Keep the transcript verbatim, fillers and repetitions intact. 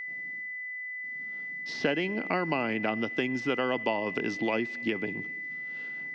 Setting our mind on the things that are above is life-giving.